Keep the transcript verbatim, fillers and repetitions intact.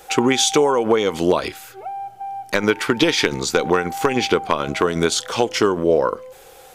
to restore a way of life and the traditions that were infringed upon during this culture war.